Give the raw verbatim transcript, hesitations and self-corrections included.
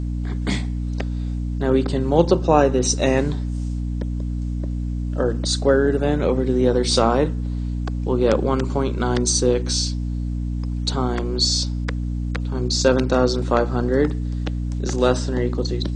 Now we can multiply this n, or square root of n, over to the other side. We'll get one point nine six times times seven thousand five hundred is less than or equal to